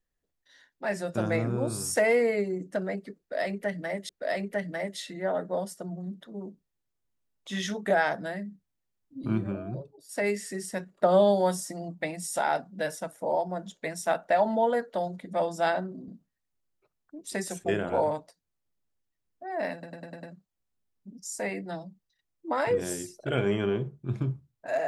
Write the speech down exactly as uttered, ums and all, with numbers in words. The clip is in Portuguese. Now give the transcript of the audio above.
Mas eu também não Ah, sei, também que a internet, a internet, ela gosta muito de julgar, né? E eu uhum. não sei se isso é tão assim pensado dessa forma, de pensar até o moletom que vai usar, não sei se eu Será? concordo. É, não sei não. É Mas estranho, né?